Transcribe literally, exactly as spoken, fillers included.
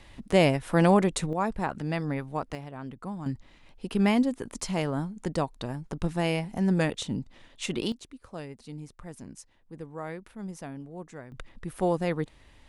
There, for in order to wipe out the memory of what they had undergone, he commanded that the tailor, the doctor, the purveyor, and the merchant should each be clothed in his presence with a robe from his own wardrobe before they returned.